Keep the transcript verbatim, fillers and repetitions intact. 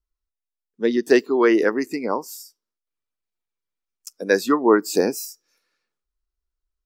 May you take away everything else. And as your word says,